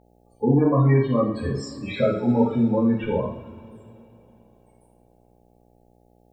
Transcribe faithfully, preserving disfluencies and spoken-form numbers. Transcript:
Und wir machen jetzt mal einen Test. Ich schalte um auf den Monitor.